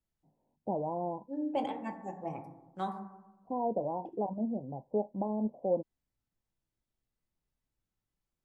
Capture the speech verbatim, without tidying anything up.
แต่ว่าอืมเป็นอาการแปลกๆเนาะใช่แต่ว่าเราไม่เห็นแบบพวกบ้านคน